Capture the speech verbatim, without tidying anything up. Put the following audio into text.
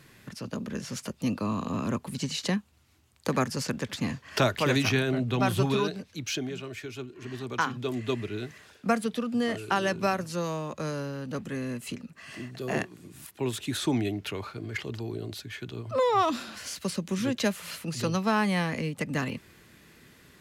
bardzo dobry z ostatniego roku. Widzieliście? To bardzo serdecznie Tak, polecam. Ja widziałem Dom bardzo zły trudny. I przymierzam się, żeby, żeby zobaczyć A. Dom dobry. Bardzo trudny, ale bardzo e, dobry film. Do e, polskich sumień trochę, myślę, odwołujących się do... No, sposobu życia, funkcjonowania do... i tak dalej.